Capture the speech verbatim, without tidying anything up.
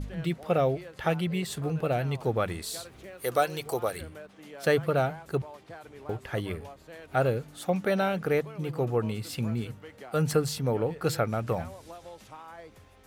द्वीपफोराव थागिबि सुबुंफोरा निक'बारीस, एबा निक'बारी, जायफोरा गोबां थायो आरो शम्पेना ग्रेट निक'बरनि सिंनि ओनसोलसिमावल' गोसारना दं।